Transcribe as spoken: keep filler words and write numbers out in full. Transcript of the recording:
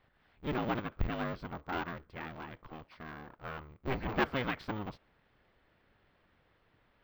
you know, one of the pillars of a broader D I Y culture. Um, and definitely like some of the